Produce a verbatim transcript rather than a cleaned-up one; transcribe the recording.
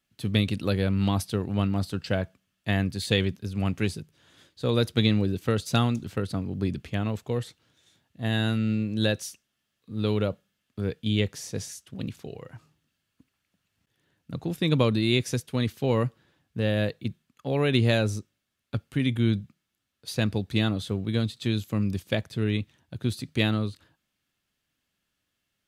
to make it like a master, one master track, and to save it as one preset. So let's begin with the first sound. The first sound will be the piano, of course. And let's load up the E X S twenty-four. The cool thing about the E X S twenty-four, that it already has a pretty good sample piano. So we're going to choose from the factory acoustic pianos.